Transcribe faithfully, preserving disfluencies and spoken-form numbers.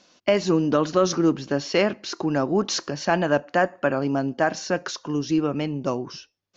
És un dels dos grups de serps coneguts que s'han adaptat per alimentar-se exclusivament d'ous.